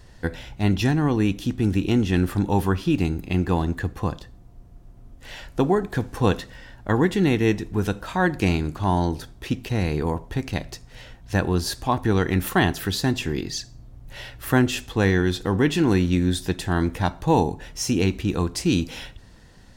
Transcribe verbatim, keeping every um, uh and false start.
and generally keeping the engine from overheating and going kaput. The word kaput originated with a card game called piquet or piquet that was popular in France for centuries. French players originally used the term capot, C A P O T,